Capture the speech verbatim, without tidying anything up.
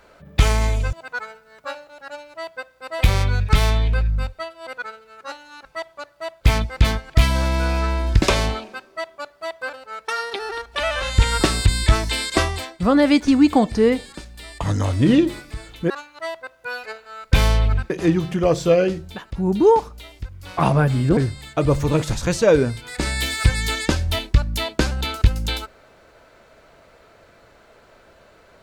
Vous en avez-y oui compté? Un ami? Mais... Et où tu l'essayes? Bah, au bourg. Ah bah dis donc. Ah bah faudrait que ça se récèle.